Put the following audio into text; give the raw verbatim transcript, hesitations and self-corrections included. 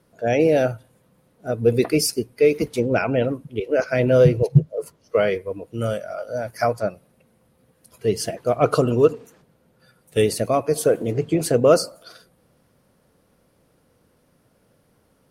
cái uh, bởi vì cái cái cái triển lãm này nó diễn ra hai nơi, một ở Footscray và một nơi ở uh, Carlton, thì sẽ có ở uh, Collingwood, thì sẽ có cái những cái chuyến xe bus